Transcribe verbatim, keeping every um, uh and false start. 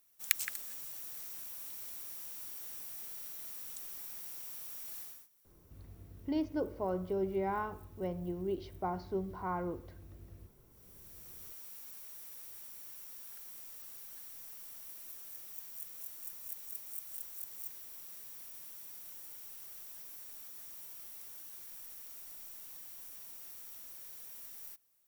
Please look for Gregoria when you reach Bah Soon Pah Road.